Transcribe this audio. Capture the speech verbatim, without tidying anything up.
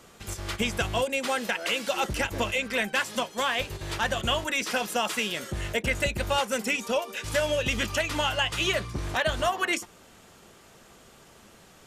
He's the only one that ain't got a cap for England, that's not right. I don't know what these clubs are seeing. It can take a thousand T-talk, still won't leave his trademark like Ian. I don't know what these...